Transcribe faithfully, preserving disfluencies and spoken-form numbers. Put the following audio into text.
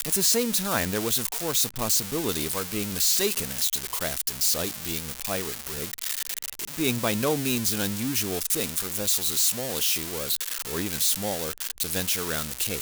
At the same time, there was of course the possibility of our being mistaken as to the craft in sight being the pirate brig, it being by no means an unusual thing for vessels as small as she was, or even smaller, to venture around the Cape.